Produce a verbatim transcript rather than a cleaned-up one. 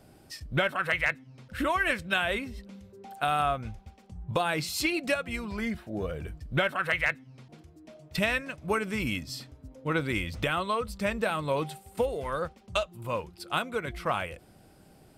That's what I said. Shortest Night um, by C W Leafwood. That's what I said. ten, what are these? What are these? Downloads, ten downloads, four upvotes. I'm going to try it.